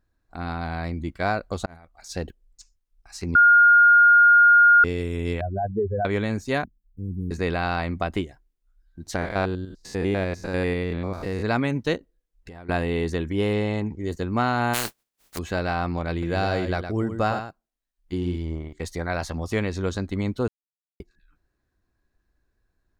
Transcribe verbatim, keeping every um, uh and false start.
a indicar, o sea, a ser, a significar, eh, hablar desde la violencia, desde la empatía. El chacal sería desde, desde la mente, que habla desde el bien y desde el mal, usa la moralidad y la culpa y gestiona las emociones y los sentimientos